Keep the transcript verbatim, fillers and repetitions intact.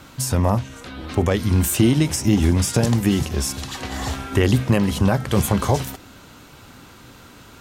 Zimmer, wobei ihnen Felix, ihr Jüngster, im Weg ist. Der liegt nämlich nackt und von Kopf